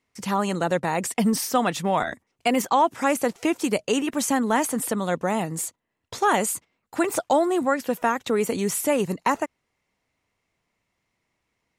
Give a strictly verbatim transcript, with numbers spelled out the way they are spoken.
Italian leather bags, and so much more. And is all priced at fifty to eighty percent less than similar brands. Plus, Quince only works with factories that use safe and ethical